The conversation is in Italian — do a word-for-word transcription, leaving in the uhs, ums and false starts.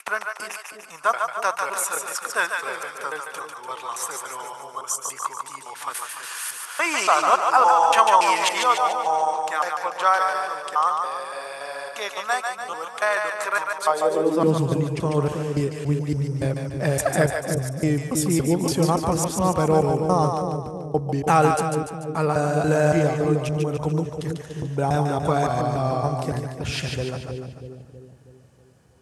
intanto essere discutente parlasse però questo tipo allora diciamo io ecco già che non è che non credo io lo so di quindi è sì una persona però alla regia comunque è una quella anche la scena